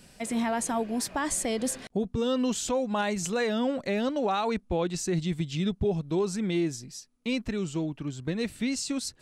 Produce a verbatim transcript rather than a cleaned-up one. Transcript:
Mas em relação a alguns parceiros... O plano Sou Mais Leão é anual e pode ser dividido por doze meses. Entre os outros benefícios,